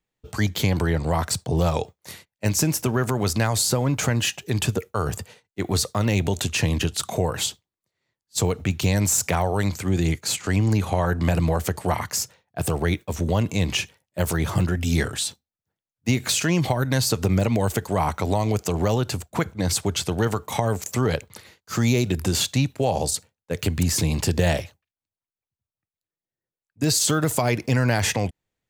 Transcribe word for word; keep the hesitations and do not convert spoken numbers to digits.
Precambrian rocks below. And since the river was now so entrenched into the earth, it was unable to change its course. So it began scouring through the extremely hard metamorphic rocks at the rate of one inch every hundred years. The extreme hardness of the metamorphic rock, along with the relative quickness which the river carved through it, created the steep walls that can be seen today. This certified international